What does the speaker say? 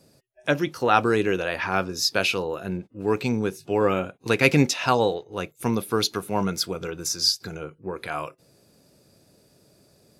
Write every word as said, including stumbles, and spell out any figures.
Every collaborator that I have is special, and working with Bora, like I can tell like from the first performance whether this is going to work out.